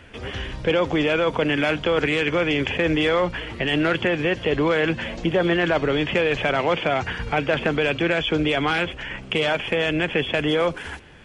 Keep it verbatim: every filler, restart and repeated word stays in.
Pero cuidado con el alto riesgo de incendio en el norte de Teruel y también en la provincia de Zaragoza. Altas temperaturas un día más que hacen necesario